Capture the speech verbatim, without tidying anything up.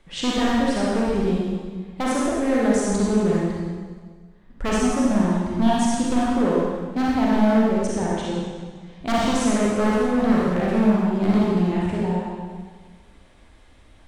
She found herself repeating, as if it were a lesson to be learned. Presence of mind means keeping cool and having no wits about you, and she said it over and over every morning and evening after that.